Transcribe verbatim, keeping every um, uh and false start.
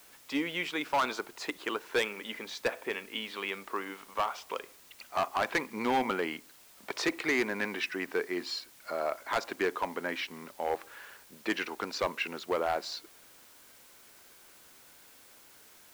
Do you usually find there's a particular thing that you can step in and easily improve vastly? Uh, I think normally, particularly in an industry that is uh, has to be a combination of digital consumption as well as